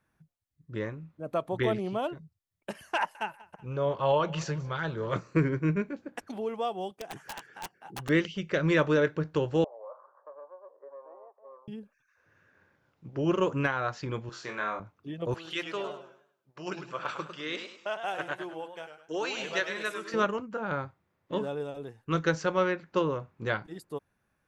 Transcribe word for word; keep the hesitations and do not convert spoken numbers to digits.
Bien. ¿Gata poco animal? Bélgica. No, oh, aquí soy malo. Vulva boca. Bélgica, mira, pude haber puesto bo. Sí, Burro, nada, si no puse nada. sí, no pusiste nada. Objeto, vulva, ok. Y tu boca. Uy, ya viene la próxima ronda. Sí, Oh, dale, dale. no alcanzamos a ver todo. Ya. Listo.